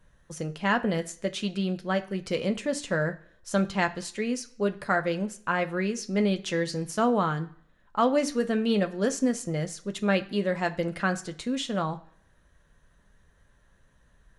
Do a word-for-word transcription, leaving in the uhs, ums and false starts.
in cabinets that she deemed likely to interest her, some tapestries, wood carvings, ivories, miniatures, and so on, always with a mien of listlessness which might either have been constitutional